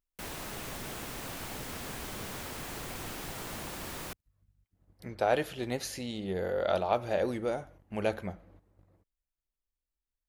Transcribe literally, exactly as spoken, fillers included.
انت عارف اللي نفسي آه، العبها قوي بقى؟ ملاكمة.